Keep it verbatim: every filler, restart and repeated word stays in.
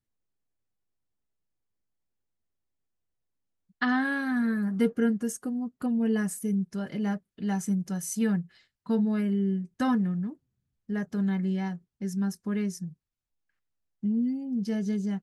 Ah, de pronto es como, como la, acentua- la, la acentuación, como el tono, ¿no? La tonalidad, es más por eso. Mm, ya, ya, ya.